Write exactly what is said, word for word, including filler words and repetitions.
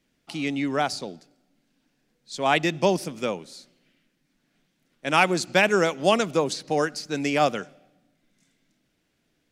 and you wrestled. So I did both of those. And I was better at one of those sports than the other.